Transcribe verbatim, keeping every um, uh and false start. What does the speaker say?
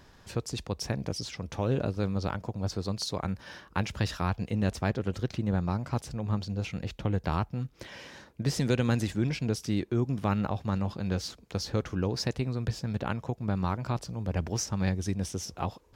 vierzig Prozent, das ist schon toll. Also wenn wir so angucken, was wir sonst so an Ansprechraten in der Zweit- oder Drittlinie beim Magenkarzinom haben, sind das schon echt tolle Daten. Ein bisschen würde man sich wünschen, dass die irgendwann auch mal noch in das, das H E R zwei Low Setting so ein bisschen mit angucken beim Magenkarzinom. Bei der Brust haben wir ja gesehen, dass das auch